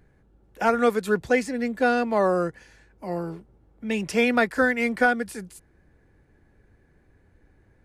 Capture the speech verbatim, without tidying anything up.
I don't know if it's replacement income or or maintain my current income. It's it's